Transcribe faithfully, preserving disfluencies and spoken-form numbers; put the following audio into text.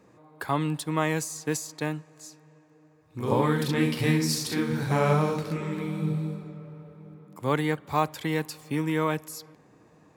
Come to my assistance. Lord, make haste to help me. Gloria Patri et Filio et